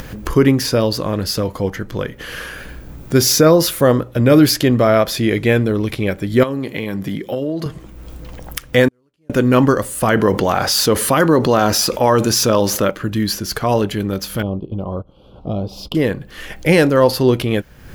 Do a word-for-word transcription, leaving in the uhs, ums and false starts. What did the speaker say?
putting cells on a cell culture plate. The cells from another skin biopsy, again, they're looking at the young and the old, and they're looking at the number of fibroblasts. So fibroblasts are the cells that produce this collagen that's found in our uh, skin. And they're also looking at